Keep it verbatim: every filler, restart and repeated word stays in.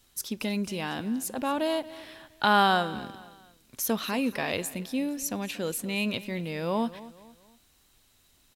keep getting D Ms about it. Um, so hi, you guys. Thank you so much for listening. If you're new,